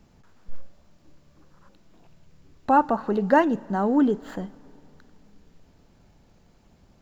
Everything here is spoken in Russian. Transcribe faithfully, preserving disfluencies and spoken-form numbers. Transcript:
Папа хулиганит на улице.